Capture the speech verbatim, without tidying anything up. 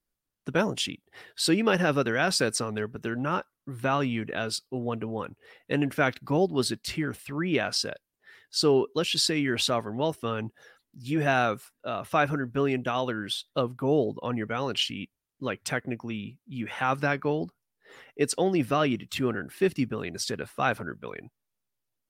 the balance sheet. So you might have other assets on there, but they're not valued as a one-to-one. And in fact, gold was a tier three asset. So let's just say you're a sovereign wealth fund. You have uh, five hundred billion dollars of gold on your balance sheet. Like technically you have that gold. It's only valued at two hundred fifty billion dollars instead of five hundred billion dollars.